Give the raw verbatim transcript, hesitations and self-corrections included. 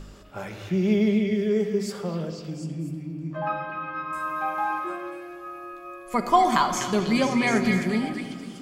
I hear his heartbeat. For Coalhouse, the real American dream